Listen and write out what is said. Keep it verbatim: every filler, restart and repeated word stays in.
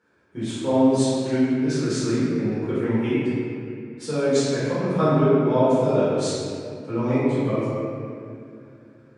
whose fronds droop listlessly in the quivering heat, surged a couple of hundred wild fellows belonging to both